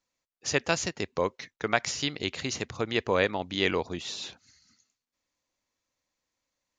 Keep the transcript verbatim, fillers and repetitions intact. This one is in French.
C'est à cette époque que Maxime écrit ses premiers poèmes en biélorusse.